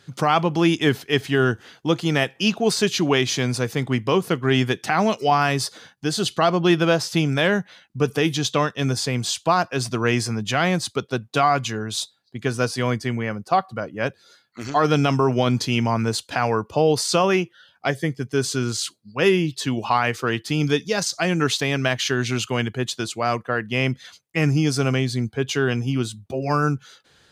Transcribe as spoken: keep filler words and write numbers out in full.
Probably if if you're looking at equal situations, I think we both agree that talent-wise, this is probably the best team there, but they just aren't in the same spot as the Rays and the Giants. But the Dodgers, because that's the only team we haven't talked about yet, mm-hmm. are the number one team on this power poll. Sully, I think that this is way too high for a team that, yes, I understand Max Scherzer is going to pitch this wild card game, and he is an amazing pitcher, and he was born